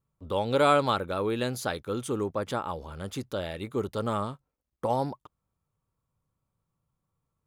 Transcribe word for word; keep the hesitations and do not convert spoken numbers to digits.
दोंगराळ मार्गावयल्यान सायकल चलोवपाच्या आव्हानाची तयारी करतना टॉम आकांतान पळयतालो.